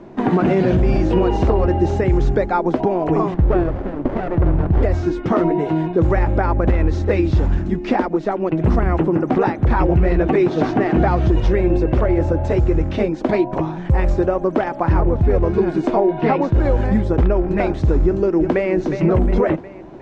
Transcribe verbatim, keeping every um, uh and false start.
My enemies once sworded the same respect I was born with. That's just permanent. The rap Albert Anastasia. You cowards, I want the crown from the black power man of Asia. Snap out your dreams and prayers are taking the king's paper. Ask that other rapper how it feel to lose his whole gangster. Use a no-namester, your little man's is no threat.